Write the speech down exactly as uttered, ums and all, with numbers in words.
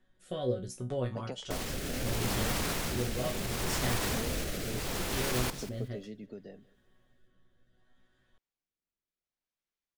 followed as the boy marched off. Le roi se protéger du Golem.